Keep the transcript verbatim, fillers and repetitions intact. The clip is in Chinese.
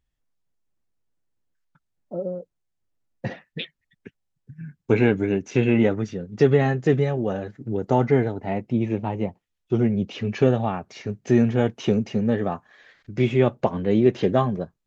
呃，不是不是，其实也不行。这边这边我我到这儿我才第一次发现，就是你停车的话，停自行车停停的是吧？你必须要绑着一个铁杠子，